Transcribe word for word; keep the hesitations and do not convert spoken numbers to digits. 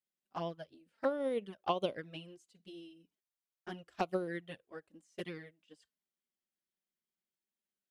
all that you've heard, all that remains to be uncovered or considered, just